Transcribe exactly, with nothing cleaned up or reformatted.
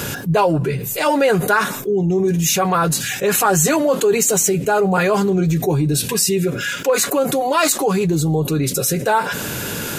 da Uber? É aumentar o número de chamados, é fazer o motorista aceitar o maior número de corridas possível, pois quanto mais corridas o motorista aceitar,